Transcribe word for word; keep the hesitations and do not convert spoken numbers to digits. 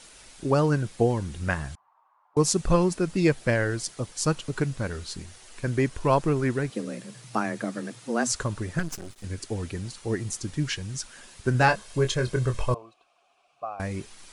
well-informed man will suppose that the affairs of such a confederacy can be properly regulated by a government less comprehensive in its organs or institutions than that which has been proposed by